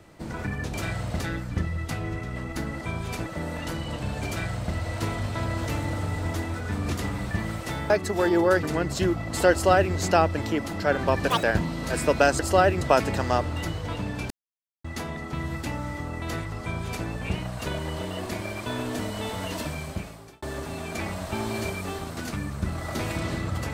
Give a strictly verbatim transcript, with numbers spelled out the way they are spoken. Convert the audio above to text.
Back to where you were, and once you start sliding, stop and keep try to bump it there. That's the best sliding spot to come up.